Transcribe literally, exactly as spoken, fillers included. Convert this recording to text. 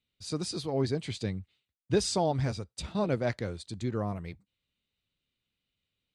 So this is always interesting. This psalm has a ton of echoes to Deuteronomy.